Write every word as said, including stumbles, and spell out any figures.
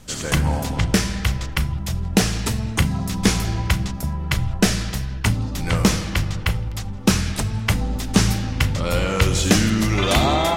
Stay home. No. As you lie.